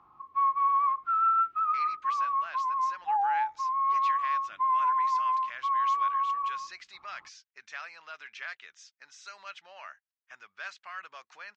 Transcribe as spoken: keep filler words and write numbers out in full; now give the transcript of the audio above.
eighty percent less than similar brands. Get your hands on buttery soft cashmere sweaters from just sixty bucks, Italian leather jackets, and so much more. And the best part about Quince,